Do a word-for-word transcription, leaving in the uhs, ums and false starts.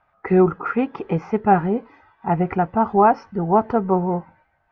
Coal Creek est séparée avec la paroisse de Waterboro.